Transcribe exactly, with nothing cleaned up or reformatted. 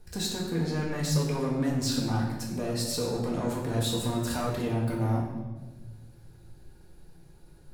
De stukken zijn meestal door een mens gemaakt, wijst ze op een overblijfsel van het Goudriaankanaal.